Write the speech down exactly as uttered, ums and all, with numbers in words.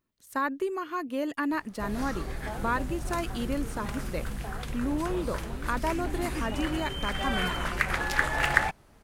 ᱥᱟᱹᱨᱫᱤ ᱢᱟᱦᱟ ᱜᱮᱞ ᱟᱱᱟᱜ ᱡᱟᱱᱩᱣᱟᱨᱤ ᱵᱟᱨᱜᱮᱥᱟᱭ ᱤᱨᱟᱹᱞ ᱥᱟᱹᱦᱤᱛ ᱨᱮ ᱞᱩᱳᱝ ᱫᱚ ᱟᱫᱟᱞᱚᱛ ᱨᱮ ᱦᱟᱹᱡᱤᱨ ᱨᱮᱭᱟᱜ ᱠᱟᱛᱷᱟ ᱢᱮᱱᱟᱜᱼᱟ ᱾